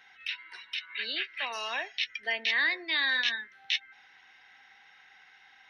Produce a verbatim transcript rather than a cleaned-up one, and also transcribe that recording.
B for banana.